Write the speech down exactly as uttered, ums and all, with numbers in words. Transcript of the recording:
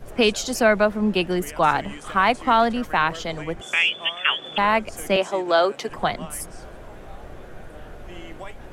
Paige DeSorbo from Giggly Squad. High quality fashion with bag. Say hello to Quince.